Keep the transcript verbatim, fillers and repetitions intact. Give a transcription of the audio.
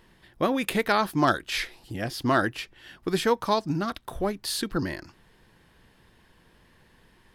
Well, we kick off March, yes, March, with a show called Not Quite Superman.